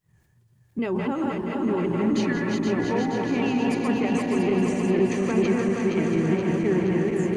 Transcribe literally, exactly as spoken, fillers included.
No hope, no adventure, no old caves or destinies, no treasure, no pyramids.